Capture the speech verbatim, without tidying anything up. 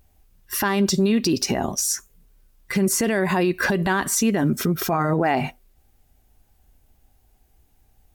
Find new details. Consider how you could not see them from far away.